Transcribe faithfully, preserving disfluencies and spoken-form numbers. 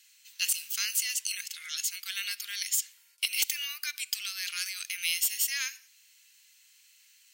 las infancias y nuestra relación con la naturaleza. En este nuevo capítulo de Radio M S C A